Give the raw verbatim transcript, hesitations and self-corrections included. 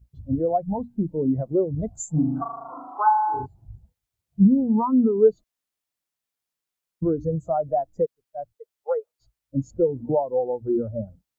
and you're like most people, you have little nicks and cracks, you run the risk of inside that tick if that tick breaks and spills blood all over your hand.